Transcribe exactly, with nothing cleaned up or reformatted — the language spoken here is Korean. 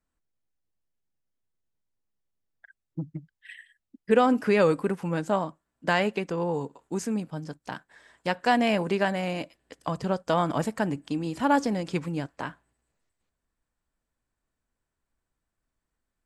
그런 그의 얼굴을 보면서 나에게도 웃음이 번졌다. 약간의 우리 간에 어, 들었던 어색한 느낌이 사라지는 기분이었다.